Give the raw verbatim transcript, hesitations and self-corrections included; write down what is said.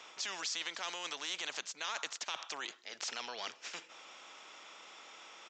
two receiving combo in the league, and if it's not, it's top three. It's number one.